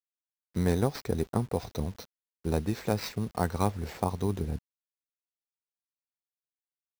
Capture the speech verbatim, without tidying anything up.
Mais lorsqu'elle est importante, la déflation aggrave le fardeau de la dette.